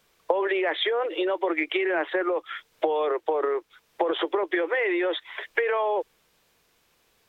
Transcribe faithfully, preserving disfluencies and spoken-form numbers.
obligación y no porque quieren hacerlo por por por sus propios medios, pero